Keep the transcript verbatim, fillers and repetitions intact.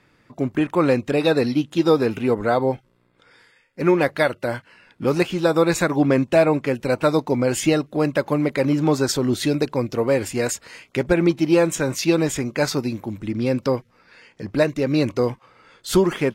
cumplir con la entrega del líquido del río Bravo. En una carta, los legisladores argumentaron que el tratado comercial cuenta con mecanismos de solución de controversias que permitirían sanciones en caso de incumplimiento. El planteamiento surge